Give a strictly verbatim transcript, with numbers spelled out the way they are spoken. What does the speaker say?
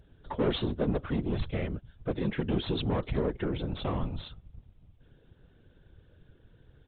courses than the previous game, but introduces more characters and songs.